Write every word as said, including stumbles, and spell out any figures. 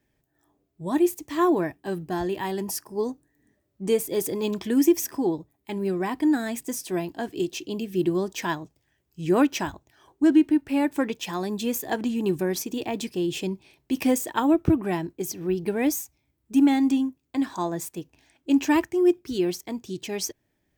What is the power of Bali Island School? This is an inclusive school, and we recognize the strength of each individual child. Your child will be prepared for the challenges of the university education because our program is rigorous, demanding, and holistic, interacting with peers and teachers